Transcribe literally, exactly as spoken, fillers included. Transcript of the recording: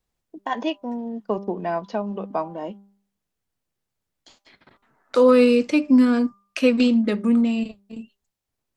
Bạn thích cầu thủ nào trong đội bóng đấy? Tôi thích ờ, Kevin De Bruyne.